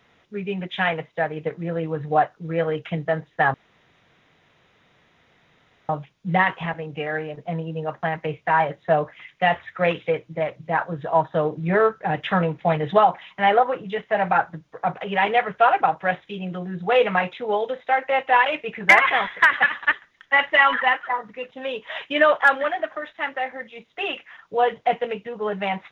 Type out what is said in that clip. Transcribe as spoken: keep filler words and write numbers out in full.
reading the China study that really was what really convinced them of not having dairy and, and eating a plant-based diet. So that's great that that, that was also your uh, turning point as well. And I love what you just said about the, uh, you know, I never thought about breastfeeding to lose weight. Am I too old to start that diet? Because that sounds, that sounds, that sounds good to me. You know, um, one of the first times I heard you speak was at the McDougall Advanced